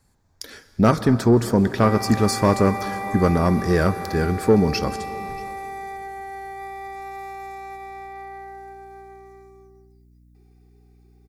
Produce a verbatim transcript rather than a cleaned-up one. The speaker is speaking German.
Nach dem Tod von Clara Zieglers Vater übernahm er deren Vormundschaft.